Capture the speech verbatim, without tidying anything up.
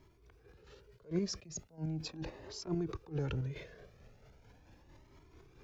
Корейский исполнитель самый популярный.